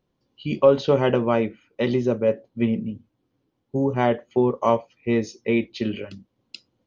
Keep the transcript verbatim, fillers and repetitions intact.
He also had a wife, Elizabeth Winnie, who had four of his eight children.